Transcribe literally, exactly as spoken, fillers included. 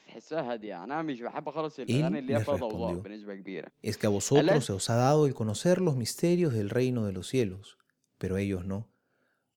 تحسها هادية. انا مش بحب خالص الاغاني Él اللي هي les فيها ضوضاء respondió, بنسبة كبيرة. es que a vosotros se os ha dado el conocer los misterios del reino de los cielos, pero ellos no.